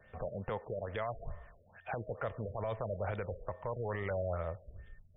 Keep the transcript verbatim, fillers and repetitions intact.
انت اوكي رجعت؟ هل فكرت انه خلاص انا بهدى بستقر ولا